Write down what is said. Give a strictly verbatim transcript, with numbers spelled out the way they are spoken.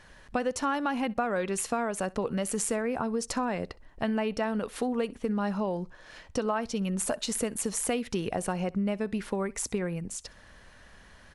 By the time I had burrowed as far as I thought necessary, I was tired, and lay down at full length in my hole, delighting in such a sense of safety as I had never before experienced.